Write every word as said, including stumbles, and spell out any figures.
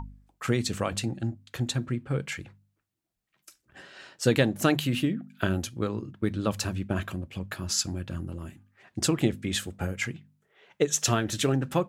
creative writing and contemporary poetry. So again, thank you, Hugh, and we'll, we'd love to have you back on the podcast somewhere down the line. And talking of beautiful poetry, it's time to join the podcast.